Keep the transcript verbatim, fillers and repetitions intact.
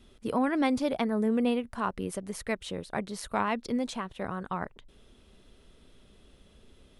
The ornamented and illuminated copies of the scriptures are described in the chapter on art.